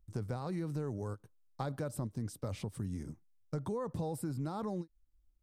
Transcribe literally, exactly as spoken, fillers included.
the value of their work, I've got something special for you. Agorapulse is not only